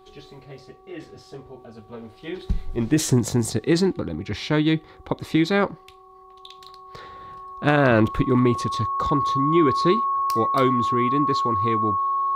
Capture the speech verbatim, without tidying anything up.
just in case it is as simple as a blown fuse. In this instance it isn't, but let me just show you. Pop the fuse out and put your meter to continuity or ohms reading. This one here will